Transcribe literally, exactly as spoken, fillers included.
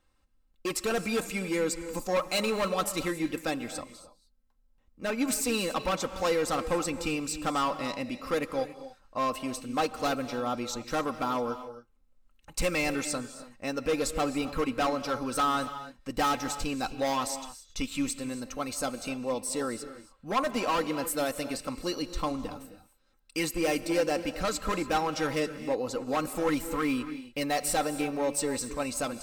It's going to be a few years before anyone wants to hear you defend yourselves. Now, you've seen a bunch of players on opposing teams come out and, and be critical of Houston. Mike Clevenger, obviously, Trevor Bauer, Tim Anderson, and the biggest probably being Cody Bellinger, who was on the Dodgers team that lost to Houston in the twenty seventeen World Series. One of the arguments that I think is completely tone deaf is the idea that because Cody Bellinger hit, what was it, one forty-three in that seven-game World Series in twenty seventeen,